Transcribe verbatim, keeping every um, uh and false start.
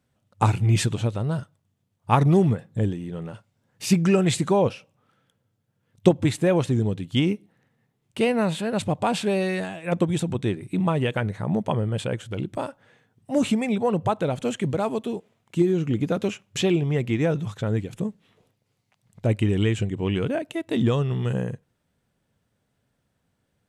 Αρνείσαι το σατανά. Αρνούμε, έλεγε η νονά. Συγκλονιστικός. Το πιστεύω στη δημοτική και ένας, ένας παπάς ε, να το πιει στο ποτήρι. Η μάγια κάνει χαμό, πάμε μέσα έξω τα λοιπά. Μου έχει μείνει λοιπόν ο πάτερ αυτός και μπράβο του, κύριος Γλυκύτατος, ψέλνει μια κυρία, δεν το είχα ξαναδεί και αυτό. Τα κυριελation και πολύ ωραία και τελειώνουμε.